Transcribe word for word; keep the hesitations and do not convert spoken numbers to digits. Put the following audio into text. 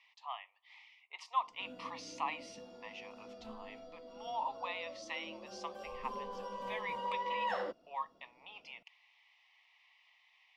time. It's not a precise measure of time, but more a way of saying that something happens very quickly or immediately.